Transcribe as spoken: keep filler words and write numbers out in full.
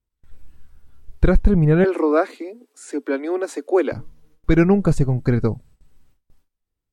Tras terminar el rodaje, se planeó una secuela, pero nunca se concretó.